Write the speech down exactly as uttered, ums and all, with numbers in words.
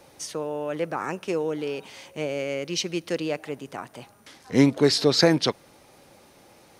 le banche o le eh, ricevitorie accreditate. E in questo senso